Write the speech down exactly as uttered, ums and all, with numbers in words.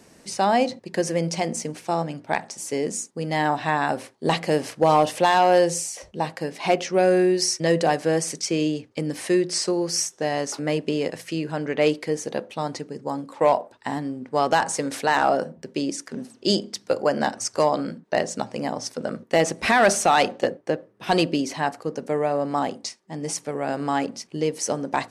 side. Because of intensive farming practices, we now have lack of wildflowers, lack of hedgerows, no diversity in the food source. There's maybe a few hundred acres that are planted with one crop, and while that's in flower, the bees can eat, but when that's gone, there's nothing else for them. There's a parasite that the honeybees have called the varroa mite, and this varroa mite lives on the back